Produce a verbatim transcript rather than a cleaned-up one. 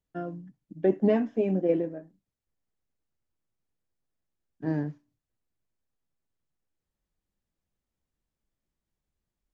بتنام فين غالبا؟ امم